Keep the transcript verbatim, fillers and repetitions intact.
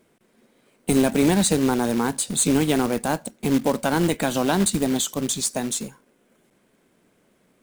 En la primera setmana de maig, si no hi ha novetat, en portaran de casolans i de més consistència.